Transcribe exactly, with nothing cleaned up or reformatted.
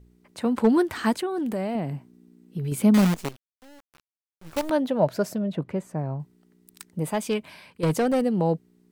전 봄은 다 좋은데 이 미세먼지 이것만 좀 없었으면 좋겠어요. 근데 사실 예전에는 뭐